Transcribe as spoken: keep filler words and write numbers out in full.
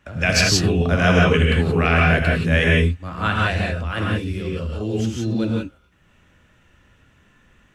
That's cool. And that would have been a cool ride back in the day. My aunt had a vinyl deal, old school one.